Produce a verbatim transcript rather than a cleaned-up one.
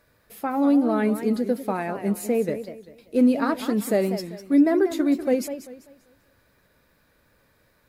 following lines into the file and save it. In the option settings, remember to replace